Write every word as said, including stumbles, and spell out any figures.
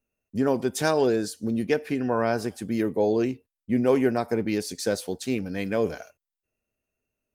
you know, the tell is when you get Peter Mrazek to be your goalie, you know you're not going to be a successful team, and they know that.